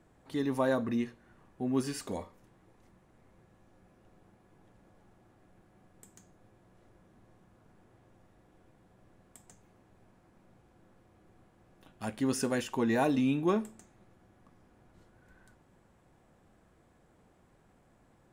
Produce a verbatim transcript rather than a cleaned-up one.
que ele vai abrir o MuseScore. Aqui você vai escolher a língua.